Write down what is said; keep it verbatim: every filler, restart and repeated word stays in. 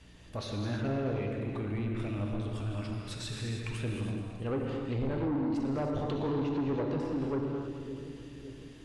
فاسمها يقول lui prenne la place de premier adjoint. Ça s'est fait tout simplement. اللي هنا استنى بروتوكول يشتغل بتست اللي هو